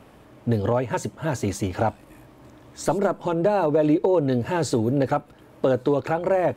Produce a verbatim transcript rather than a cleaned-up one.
หนึ่งร้อยห้าสิบห้าซีซีครับสำหรับ Honda Vario หนึ่งห้าศูนย์นะครับเปิดตัวครั้งแรก